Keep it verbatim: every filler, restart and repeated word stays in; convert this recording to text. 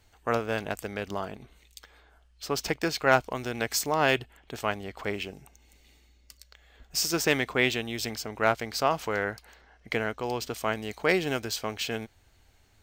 rather than at the midline. So let's take this graph on the next slide to find the equation. This is the same equation using some graphing software. Again, our goal is to find the equation of this function.